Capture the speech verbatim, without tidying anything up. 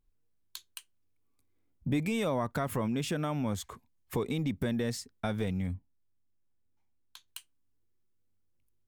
Begin your waka from National Mosque for Independence Avenue.